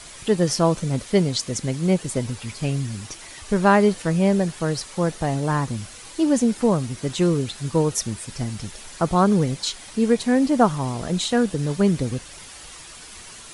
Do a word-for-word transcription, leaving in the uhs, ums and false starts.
After the Sultan had finished this magnificent entertainment, provided for him and for his court by Aladdin, he was informed that the jewelers and goldsmiths attended, upon which he returned to the hall and showed them the window with